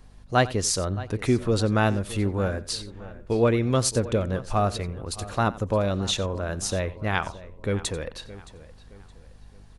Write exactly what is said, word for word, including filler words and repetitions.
Like his son, the Cooper was a man of few words, but what he must have done at parting was to clap the boy on the shoulder and say, "Now, go to it."